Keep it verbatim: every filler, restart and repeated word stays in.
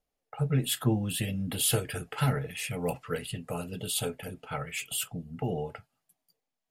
Public schools in DeSoto Parish are operated by the DeSoto Parish School Board.